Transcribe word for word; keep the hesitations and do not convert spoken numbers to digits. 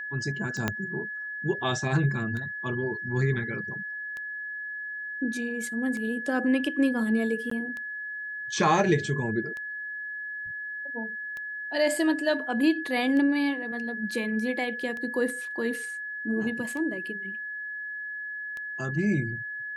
उनसे क्या चाहते हो, वो आसान काम है और वो वही मैं करता हूँ। जी, समझ गई। तो आपने कितनी कहानियाँ लिखी हैं? चार लिख चुका हूँ अभी तक। ओह! और ऐसे मतलब अभी ट्रेंड में मतलब जेन ज़ी टाइप की आपकी कोई फ कोई फ मूवी पसंद है कि नहीं? अभी